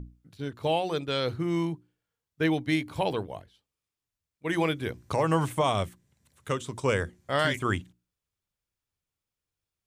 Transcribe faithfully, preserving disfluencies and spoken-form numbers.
to call and uh, who they will be caller-wise. What do you want to do? Caller number five for Coach LeClaire. All right. two three.